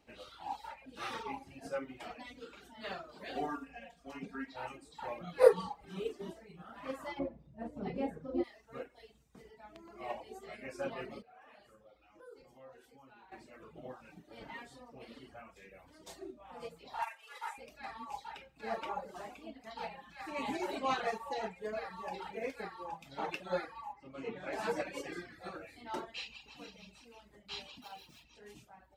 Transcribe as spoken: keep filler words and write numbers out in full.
eighteen seventy-nine. No, really? Born at twenty-three tons, twelve ounces. I guess looking at the birth plate, oh, I guess that did look after eleven hours. The largest one was ever born at twenty-two pounds, eight ounces. Yeah, see, he's the one that said Jacob was somebody, I said that sixty-four.